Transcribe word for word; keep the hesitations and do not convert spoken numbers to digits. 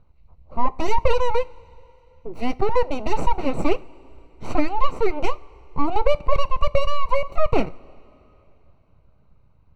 হতেই পারে যে কোনো বিদেশি ভাষায় সঙ্গে সঙ্গে অনুবাদ করে দিতে পারে এই যন্ত্রটা।